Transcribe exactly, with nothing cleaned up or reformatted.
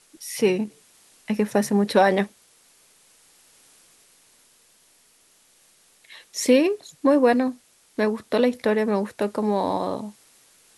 Sí, es que fue hace muchos años. Sí, muy bueno. Me gustó la historia, me gustó como